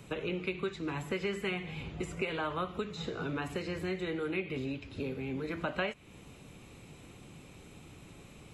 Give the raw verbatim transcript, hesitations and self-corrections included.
इनके कुछ मैसेजेस हैं, इसके अलावा कुछ मैसेजेस हैं जो इन्होंने डिलीट किए हुए हैं, मुझे पता है।